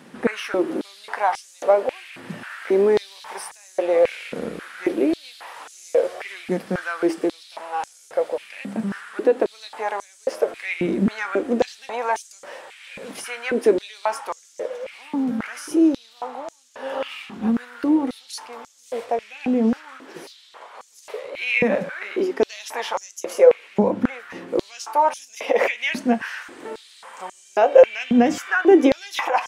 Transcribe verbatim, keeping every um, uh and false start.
Еще некрашенный вагон, и мы его представили в Берлине. Крюгер тогда выставил на каком-то. Вот это была первая выставка, и меня вдохновило, что все немцы были в восторге. О, Россия, вагон, Амендур, и так далее. И, и когда я слышала эти все вопли, восторженные, конечно, надо, значит, надо делать раз.